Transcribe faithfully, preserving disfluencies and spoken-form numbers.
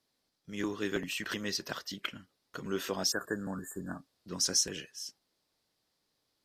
Mieux aurait valu supprimer cet article, comme le fera certainement le Sénat dans sa sagesse.